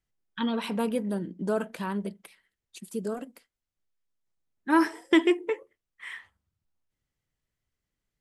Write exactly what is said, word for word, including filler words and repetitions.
انا بحبها جدا. دارك عندك؟ شفتي دارك؟ اه.